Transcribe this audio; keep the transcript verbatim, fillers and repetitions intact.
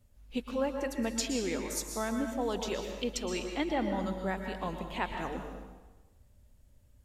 He collected materials for a mythology of Italy and a monography on the capital.